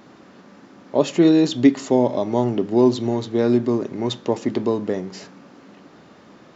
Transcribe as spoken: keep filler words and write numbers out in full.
Australia's Big Four are among the world's most valuable and most profitable banks